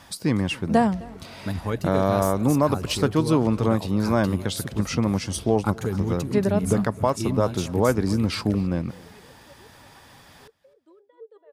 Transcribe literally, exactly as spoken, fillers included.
Что ты имеешь в виду? Да. А, ну, надо почитать отзывы в интернете, не знаю, мне кажется, к этим шинам очень сложно как-то докопаться, да, то есть бывает резина шумная.